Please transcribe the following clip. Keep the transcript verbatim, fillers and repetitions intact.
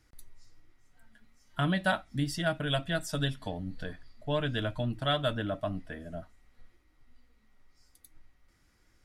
A metà vi si apre la piazza del Conte, cuore della contrada della Pantera.